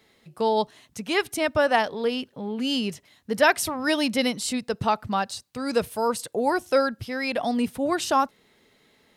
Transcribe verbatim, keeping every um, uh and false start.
goal to give Tampa that late lead. The Ducks really didn't shoot the puck much through the first or third period, only four shots